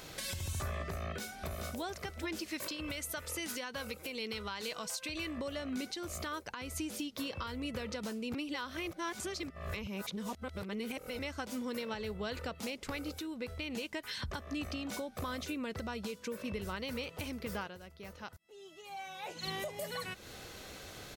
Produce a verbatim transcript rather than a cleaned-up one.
World cup twenty fifteen में सबसे ज्यादा विकेटें लेने वाले Australian bowler Mitchell Starc ICC की आलमी दर्जाबंदी में में खत्म होने वाले वर्ल्ड कप में बाईस विकेटें लेकर अपनी टीम को पांचवी मर्तबा ये ट्रॉफी दिलवाने में अहम किरदार अदा किया था।